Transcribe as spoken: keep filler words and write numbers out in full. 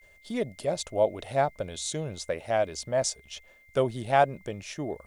He had guessed what would happen as soon as they had his message, though he hadn't been sure.